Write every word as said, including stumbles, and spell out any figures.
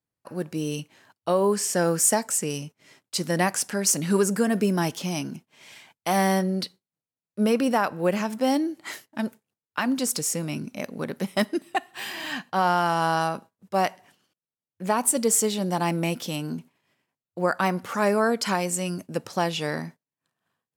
would be oh so sexy to the next person who was going to be my king. And maybe that would have been, I'm I'm just assuming it would have been, uh, but that's a decision that I'm making where I'm prioritizing the pleasure